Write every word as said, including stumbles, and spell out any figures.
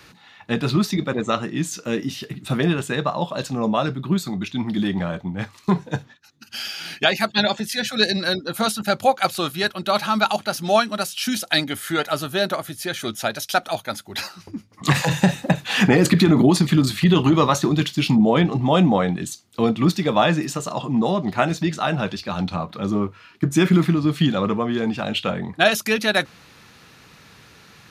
Äh, das Lustige bei der Sache ist, äh, ich verwende das selber auch als eine normale Begrüßung in bestimmten Gelegenheiten. Ne? Ja, ich habe meine Offizierschule in, in Fürstenfeldbruck absolviert und dort haben wir auch das Moin und das Tschüss eingeführt, also während der Offizierschulzeit. Das klappt auch ganz gut. Naja, es gibt ja eine große Philosophie darüber, was der Unterschied zwischen Moin und Moin Moin ist. Und lustigerweise ist das auch im Norden keineswegs einheitlich gehandhabt. Also gibt sehr viele Philosophien, aber da wollen wir ja nicht einsteigen. Na, es gilt ja der